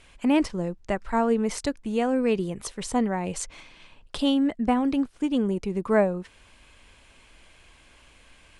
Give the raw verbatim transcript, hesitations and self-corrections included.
An antelope that probably mistook the yellow radiance for sunrise came bounding fleetingly through the grove.